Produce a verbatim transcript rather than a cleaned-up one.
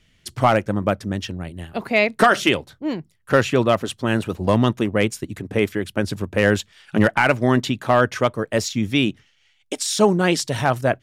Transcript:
product I'm about to mention right now. Okay. CarShield. Mm. CarShield offers plans with low monthly rates that you can pay for your expensive repairs on your out-of-warranty car, truck, or S U V. It's so nice to have that